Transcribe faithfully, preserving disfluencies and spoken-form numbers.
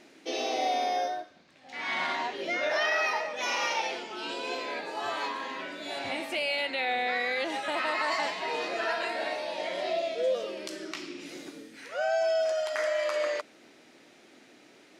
Happy birthday, dear Wonder. And Sanders.